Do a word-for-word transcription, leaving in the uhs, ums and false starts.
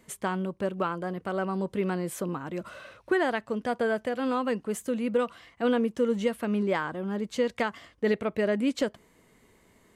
stanno per guarda, ne parlavamo prima nel sommario. Quella raccontata da Terranova in questo libro è una mitologia familiare, una ricerca delle proprie radici